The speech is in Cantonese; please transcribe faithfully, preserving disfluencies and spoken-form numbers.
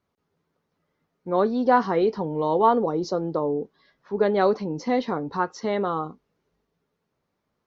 我依家喺銅鑼灣偉信道，附近有停車場泊車嗎